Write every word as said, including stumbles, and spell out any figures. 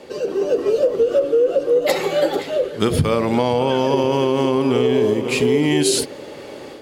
به فرمان کیست